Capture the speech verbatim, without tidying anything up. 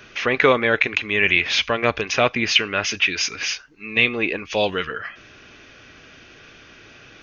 Franco-American community sprung up in southeastern Massachusetts, namely in Fall River.